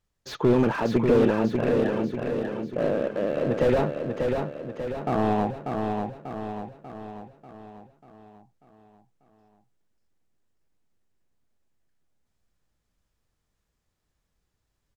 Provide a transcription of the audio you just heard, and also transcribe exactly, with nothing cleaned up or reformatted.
مسكوا يوم الأحد الجاي لو انت متابع متابع متابع اه اه اه